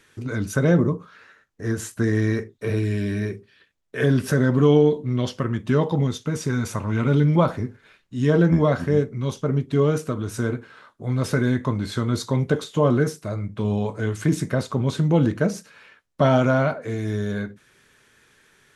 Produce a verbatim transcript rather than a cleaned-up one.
el cerebro. Este, eh, el cerebro nos permitió como especie desarrollar el lenguaje y el lenguaje nos permitió establecer una serie de condiciones contextuales, tanto eh, físicas como simbólicas, para eh,